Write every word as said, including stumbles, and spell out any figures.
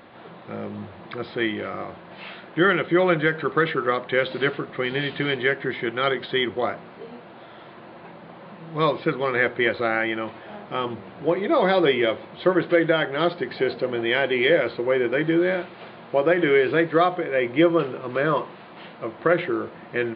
Um, let's see. Uh, during the fuel injector pressure drop test, the difference between any two injectors should not exceed what? Well, it says one and a half P S I, you know. Um, well, you know how the uh, service bay diagnostic system and the I D S, the way that they do that? What they do is they drop it at a given amount of pressure, and